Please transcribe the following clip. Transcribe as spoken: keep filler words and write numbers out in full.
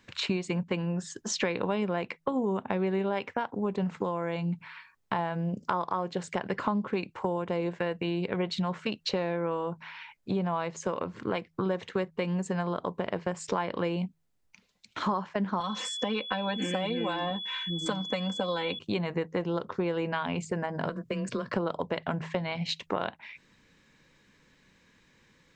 choosing things straight away, like, oh, I really like that wooden flooring. Um, I'll I'll just get the concrete poured over the original feature, or, you know, I've sort of like lived with things in a little bit of a slightly half and half state, I would say, mm-hmm. where mm-hmm. some things are like, you know, they, they look really nice, and then other things look a little bit unfinished. But